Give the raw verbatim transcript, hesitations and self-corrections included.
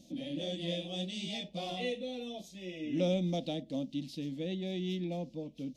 Mais le lièvre n'y est pas. Et balancez. Le matin quand il s'éveille, il emporte